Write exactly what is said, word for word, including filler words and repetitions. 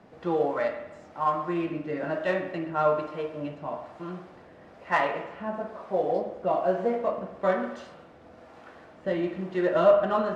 adore it. I really do, and I don't think I will be taking it off. Okay, it has of course got a zip up the front, so you can do it up, and on the